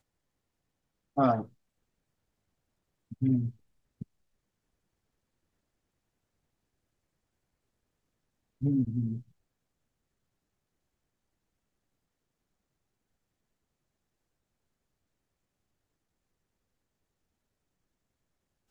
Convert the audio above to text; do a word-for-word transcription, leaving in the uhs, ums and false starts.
हाँ। हम्म। हम्म। हम्म।